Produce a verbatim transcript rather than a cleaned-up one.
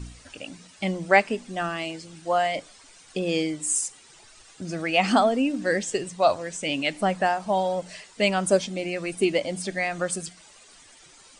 marketing and recognize what is the reality versus what we're seeing. It's like that whole thing on social media. We see the Instagram versus